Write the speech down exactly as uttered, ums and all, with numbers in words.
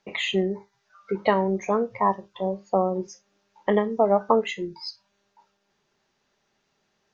fiction, the town drunk character serves a number of functions.